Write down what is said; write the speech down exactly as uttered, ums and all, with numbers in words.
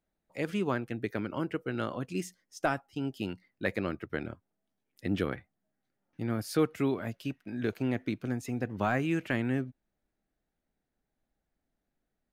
Everyone can become an entrepreneur, or at least start thinking like an entrepreneur. Enjoy. You know, it's so true. I keep looking at people and saying that, why are you trying to